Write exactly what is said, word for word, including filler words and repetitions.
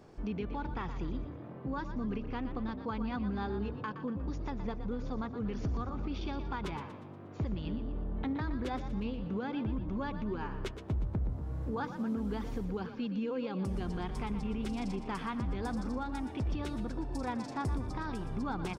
Dideportasi, U A S memberikan pengakuannya melalui akun Ustadz Zabdul Somad underscore official pada Senin, enam belas Mei dua ribu dua puluh dua. U A S mengunggah sebuah video yang menggambarkan dirinya ditahan dalam ruangan kecil berukuran satu kali dua meter.